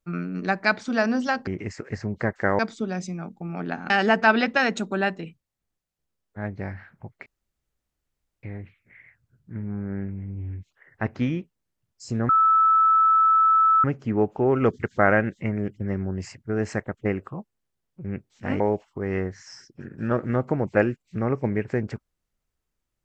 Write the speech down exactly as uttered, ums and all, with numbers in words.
mm, la cápsula, no es la Eh, Es, es un cacao. cápsula, sino como la, la, la tableta de chocolate. Ah, ya, ok. Mm, aquí, si no me equivoco, lo preparan en, en el municipio de Zacapelco. Mm, ahí, ¿Mm? o, pues, no, no como tal, no lo convierte en